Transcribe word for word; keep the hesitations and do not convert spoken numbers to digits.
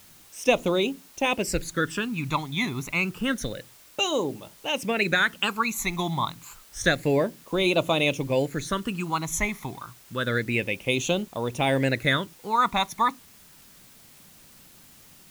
Step three, tap a subscription you don't use and cancel it. Boom! That's money back every single month. Step four, create a financial goal for something you want to save for, whether it be a vacation, a retirement account, or a pet's birthday.